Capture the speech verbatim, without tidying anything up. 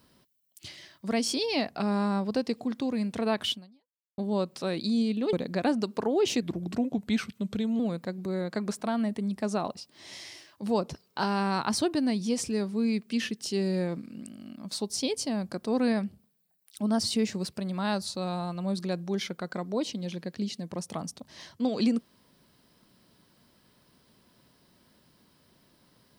В России а, вот этой культуры интродакшена нет. Вот, и люди гораздо проще друг другу пишут напрямую, как бы, как бы странно это ни казалось. Вот. А особенно если вы пишете в соцсети, которые у нас все еще воспринимаются, на мой взгляд, больше как рабочие, нежели как личное пространство. Ну, LinkedIn